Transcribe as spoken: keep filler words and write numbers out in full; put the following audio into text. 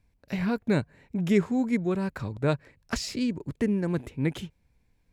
ꯑꯩꯍꯥꯛꯅ ꯒꯦꯍꯨꯒꯤ ꯕꯣꯔꯥꯈꯥꯎꯗ ꯑꯁꯤꯕ ꯎꯇꯤꯟ ꯑꯃ ꯊꯦꯡꯅꯈꯤ꯫